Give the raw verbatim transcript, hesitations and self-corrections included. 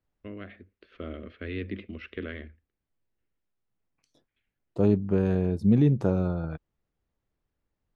واحد ف... فهي دي المشكلة يعني. طيب آه، زميلي انت